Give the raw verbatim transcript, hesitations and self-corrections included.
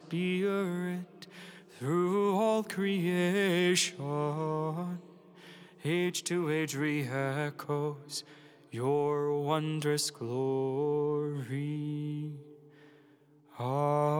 Spirit through all creation. Age to age re-echoes your wondrous glory. Ah.